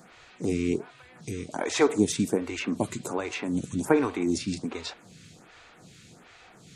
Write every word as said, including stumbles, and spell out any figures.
Uh, uh, Celtic F C Foundation bucket collection on the final day of the season against